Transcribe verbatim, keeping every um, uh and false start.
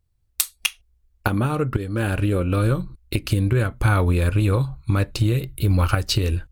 Amaro dwe me aryo loyo i kin dwe apar wiye aryo ma tye i mwaka acel.